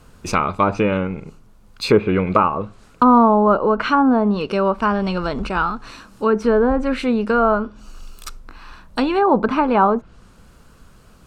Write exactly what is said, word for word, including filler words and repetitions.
一下发现确实用大了。哦，我我看了你给我发的那个文章，我觉得就是一个，呃，因为我不太了解。